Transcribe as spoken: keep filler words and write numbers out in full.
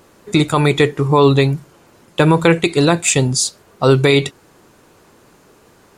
quickly committed to holding democratic elections, albeit